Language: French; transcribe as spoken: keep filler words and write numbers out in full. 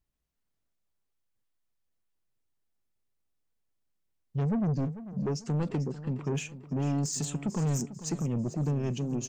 Il y avait les deux. L'estomac et le bœuf crème fraîche. Mais c'est surtout quand les, tu sais, quand il y a beaucoup d'ingrédients dessus.